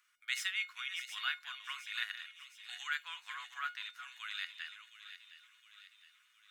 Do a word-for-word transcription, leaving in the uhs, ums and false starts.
বেচেৰি ঘৈণী পলাই পত্ৰং দিলেহেঁতেন, শহুৰেকৰ ঘৰৰ পৰা টেলিফোন কৰিলেহেঁতেন।